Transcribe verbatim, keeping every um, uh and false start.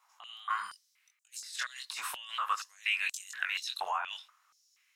Um, I started to fall in love with writing again. I mean, it took a while.